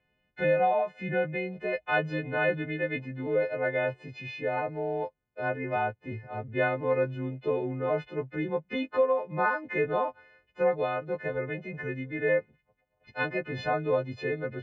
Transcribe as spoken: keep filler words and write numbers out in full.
Però finalmente a gennaio duemilaventidue, ragazzi, ci siamo arrivati. Abbiamo raggiunto un nostro primo piccolo, ma anche no, traguardo che è veramente incredibile, anche pensando a dicembre.